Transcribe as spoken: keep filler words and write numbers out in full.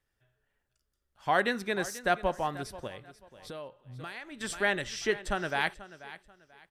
Harden's going to step up on this play. So Miami just ran a shit ton of action.